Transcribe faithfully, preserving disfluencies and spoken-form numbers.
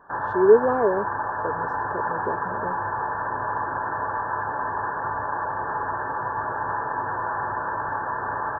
She was Lyra, said Missus Putney definitely.